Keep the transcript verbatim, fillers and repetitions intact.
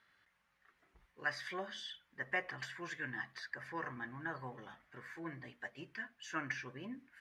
Les flors, de pètals fusionats que formen una gola profunda i petita, són sovint